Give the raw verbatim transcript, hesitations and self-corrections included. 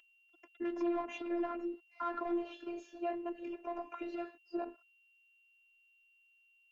Le dimanche et le lundi, un grand défilé sillonne la ville pendant plusieurs heures.